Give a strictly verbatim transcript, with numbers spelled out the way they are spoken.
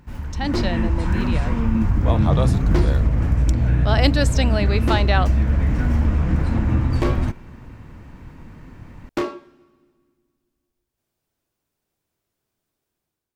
attention in the media. Well, how does it compare? Well, interestingly, we find out